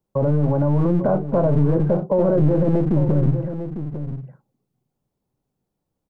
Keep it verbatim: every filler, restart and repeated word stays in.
obras de buena voluntad para diversas obras de beneficencia.